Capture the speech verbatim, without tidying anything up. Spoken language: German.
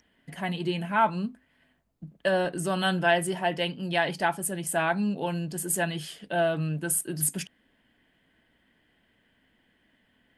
keine Ideen haben, äh, sondern weil sie halt denken, ja, ich darf es ja nicht sagen und das ist ja nicht, ähm, das, das bestimmt